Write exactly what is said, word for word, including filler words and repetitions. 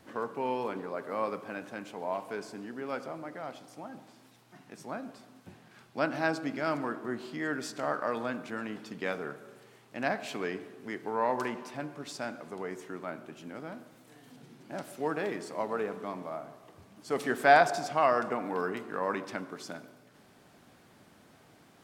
purple, and you're like, oh, the penitential office, and you realize, oh my gosh, it's Lent. It's Lent. Lent has begun. We're, we're here to start our Lent journey together. And actually, we, we're already ten percent of the way through Lent. Did you know that? Yeah, four days already have gone by. So if your fast is hard, don't worry. You're already ten percent.